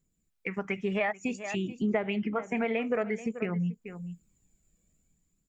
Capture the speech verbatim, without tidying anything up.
Eu vou ter que reassistir. Ainda bem que você me lembrou desse filme.